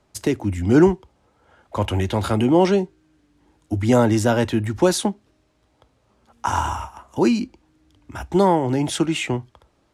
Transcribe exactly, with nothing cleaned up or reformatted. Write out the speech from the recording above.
steak ou du melon quand on est en train de manger, ou bien les arêtes du poisson. Ah oui, maintenant on a une solution.